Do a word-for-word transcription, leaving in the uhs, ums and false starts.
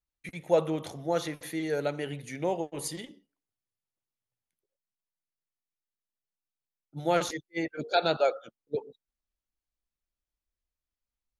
Puis quoi d'autre? Moi, j'ai fait euh, l'Amérique du Nord aussi. Moi, j'ai fait le Canada.